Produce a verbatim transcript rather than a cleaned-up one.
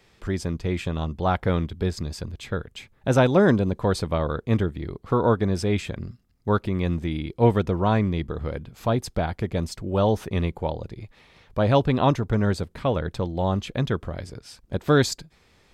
presentation on Black-owned business in the church. As I learned in the course of our interview, her organization, working in the Over-the-Rhine neighborhood, fights back against wealth inequality by helping entrepreneurs of color to launch enterprises. At first,